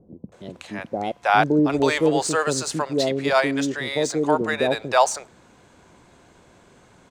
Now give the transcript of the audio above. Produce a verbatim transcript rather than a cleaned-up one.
You can't beat that. Unbelievable, Unbelievable services, services from T P I Industries Incorporated in Delson,